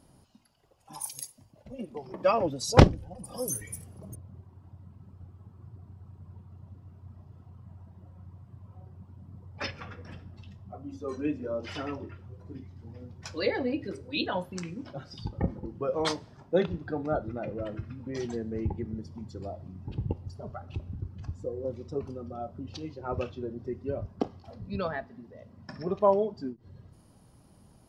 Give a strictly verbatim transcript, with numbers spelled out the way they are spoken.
We need to go to McDonald's or something. I'm hungry. I be so busy all the time with clearly, because we don't see you. But um, thank you for coming out tonight, Robbie. You being there made giving this speech a lot easier. It's no problem. So as a token of my appreciation, how about you let me take you out? You don't have to do that. What if I want to?